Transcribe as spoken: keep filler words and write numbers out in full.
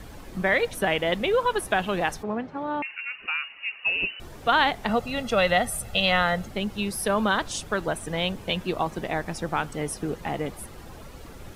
I'm very excited. Maybe we'll have a special guest for Women Tell All. But I hope you enjoy this, and thank you so much for listening. Thank you also to Erica Cervantes, who edits